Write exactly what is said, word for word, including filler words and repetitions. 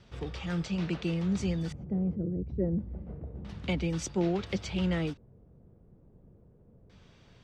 Full counting begins in the state election. And in sport, a teenage